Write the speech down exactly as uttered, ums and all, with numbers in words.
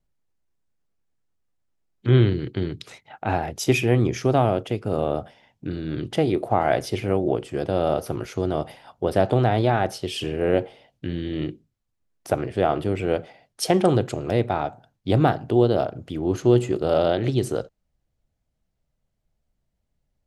嗯嗯，哎，其实你说到这个，嗯，这一块儿，其实我觉得怎么说呢？我在东南亚，其实，嗯，怎么这样？就是签证的种类吧，也蛮多的。比如说，举个例子。